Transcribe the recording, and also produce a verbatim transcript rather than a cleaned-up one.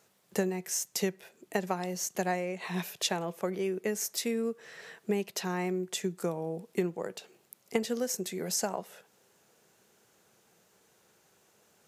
the next tip, advice that I have channeled for you is to make time to go inward and to listen to yourself.